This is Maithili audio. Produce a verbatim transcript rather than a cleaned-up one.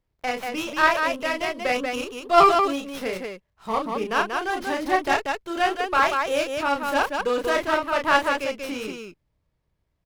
एसबीआई इंटरनेट बैंकिंग बहुत नीक छै। हम बिना कोनो झंझटक तुरंत पाई एक ठाम सँ दोसर ठाम पठा सकैत छी।